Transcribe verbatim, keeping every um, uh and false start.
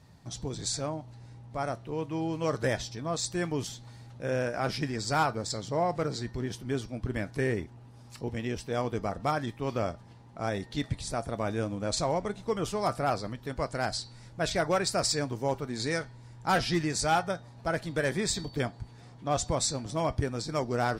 exposição para todo o Nordeste. Nós temos eh, agilizado essas obras e por isso mesmo cumprimentei o ministro Helder Barbalho e toda a equipe que está trabalhando nessa obra, que começou lá atrás, há muito tempo atrás, mas que agora está sendo, volto a dizer, agilizada para que em brevíssimo tempo nós possamos não apenas inaugurar